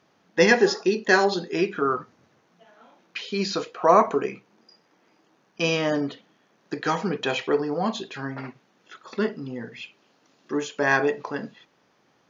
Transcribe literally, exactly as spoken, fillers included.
they have this eight thousand acre piece of property, and the government desperately wants it during the Clinton years. Bruce Babbitt and Clinton.